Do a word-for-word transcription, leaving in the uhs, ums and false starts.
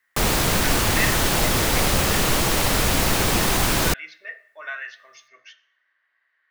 o la desconstrucció.